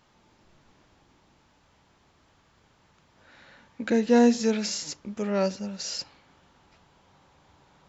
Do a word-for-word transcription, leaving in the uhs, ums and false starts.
гаязерс бразерс